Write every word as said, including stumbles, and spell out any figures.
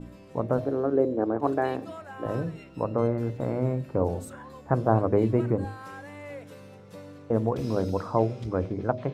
bọn tôi sẽ lên nhà máy Honda. Đấy, bọn tôi sẽ kiểu tham gia vào cái dây chuyền, mỗi người một khâu, người thì lắp cách